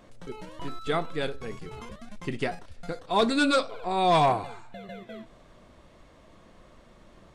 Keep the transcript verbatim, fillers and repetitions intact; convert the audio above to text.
Just jump, get it. Thank you. Kitty cat. Oh, no, no, no. Oh.